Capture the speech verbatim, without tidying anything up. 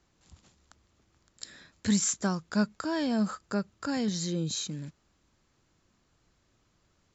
пристал какая ах какая женщина